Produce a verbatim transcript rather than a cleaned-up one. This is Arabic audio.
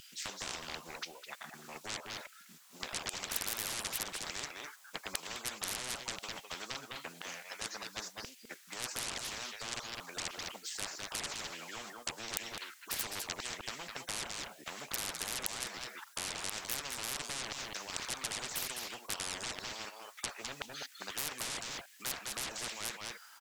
يشجع الموضوع، يعني الموضوع ده لكن الراجل غالبا ان لازم الناس دي تتجازى عشان تظهر بالعلاقه بالسياسه او اليوم طبيعي والشغل طبيعي ممكن تعدي او ممكن تعدي عادي. انا النهارده لو هحمل نفسي بكره من غير ما ما ما